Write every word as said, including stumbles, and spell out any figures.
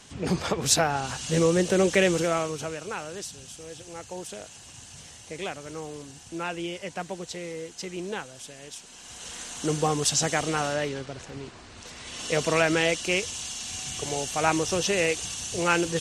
Non vamos a, de momento non queremos que vamos a ver nada deso, eso é unha cousa que claro, que non nadie, e tampouco che, che din nada, o sea, eso, non vamos a sacar nada de aí, me parece a mí. E o problema é que, como falamos hoxe, un ano